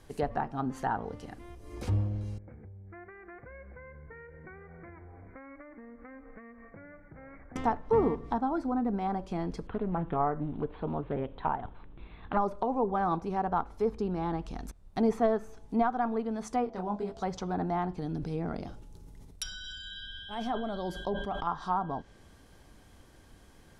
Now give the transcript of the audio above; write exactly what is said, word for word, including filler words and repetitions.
to get back on the saddle again. I thought, ooh, I've always wanted a mannequin to put in my garden with some mosaic tiles. And I was overwhelmed. He had about fifty mannequins. And he says, now that I'm leaving the state, there won't be a place to rent a mannequin in the Bay Area. I had one of those Oprah aha moments.